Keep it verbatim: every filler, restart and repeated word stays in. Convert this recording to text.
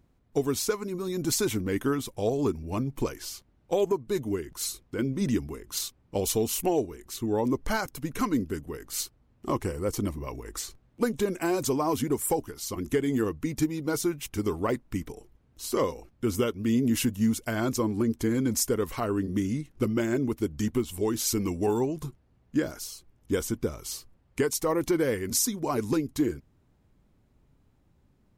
Over seventy million decision makers all in one place. All the big wigs, then medium wigs. Also small wigs who are on the path to becoming big wigs. Okay, that's enough about wigs. LinkedIn Ads allows you to focus on getting your B two B message to the right people. So, does that mean you should use ads on LinkedIn instead of hiring me, the man with the deepest voice in the world? Yes. Yes, it does. Get started today and see why LinkedIn